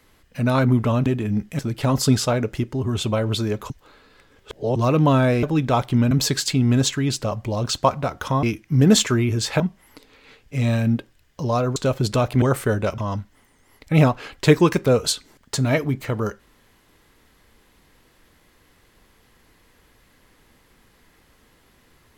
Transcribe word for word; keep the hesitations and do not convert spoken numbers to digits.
And now I moved on into the counseling side of people who are survivors of the occult. A lot of my heavily documented m sixteen ministries dot blogspot dot com ministry is help, and a lot of stuff is document warfare dot com. Anyhow, take a look at those. Tonight we cover